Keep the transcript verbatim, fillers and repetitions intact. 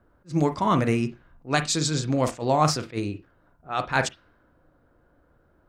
is more comedy. Lexus is more philosophy. Uh, Patrick